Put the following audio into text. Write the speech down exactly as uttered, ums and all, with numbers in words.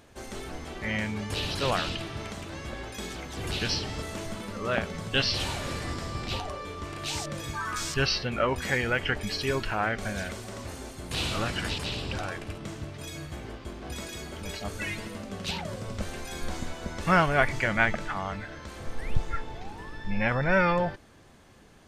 And still aren't. Just, just, just an okay electric and steel type and an electric type. That's something. Well, maybe I can get a Magneton. You never know.